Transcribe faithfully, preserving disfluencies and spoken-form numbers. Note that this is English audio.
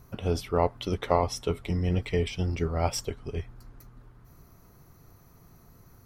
That has dropped the cost of communication drastically.